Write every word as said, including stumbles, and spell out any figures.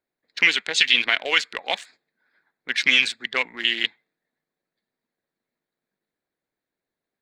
Tumor suppressor genes might always be off, which means we don't we